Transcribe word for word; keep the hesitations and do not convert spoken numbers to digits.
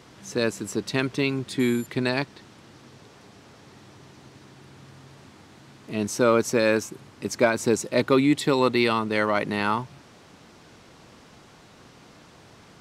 It says it's attempting to connect. And so it says, it's got, it says Echo Utility on there right now.